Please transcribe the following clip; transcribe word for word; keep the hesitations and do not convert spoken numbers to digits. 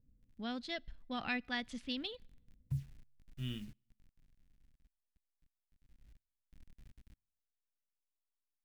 Well, Jip, well, art glad to see me? Hmm.